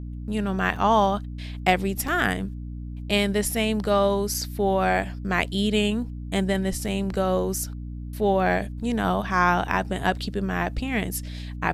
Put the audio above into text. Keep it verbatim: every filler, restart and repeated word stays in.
you know, my all every time. And the same goes for my eating. And then the same goes for, you know, how I've been upkeeping my appearance. I